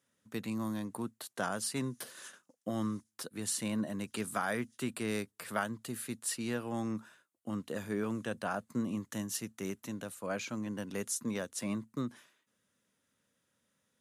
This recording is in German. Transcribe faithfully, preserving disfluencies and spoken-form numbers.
Bedingungen gut da sind. Und wir sehen eine gewaltige Quantifizierung und Erhöhung der Datenintensität in der Forschung in den letzten Jahrzehnten.